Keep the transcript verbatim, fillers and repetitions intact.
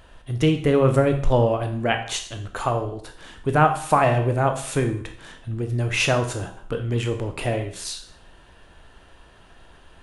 Indeed, they were very poor and wretched and cold, without fire, without food, and with no shelter but miserable caves.